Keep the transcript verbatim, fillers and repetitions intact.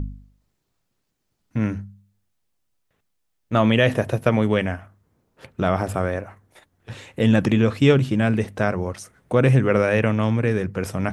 Mm. No, mira esta, esta está muy buena. La vas a saber. En la trilogía original de Star Wars, ¿cuál es el verdadero nombre del personaje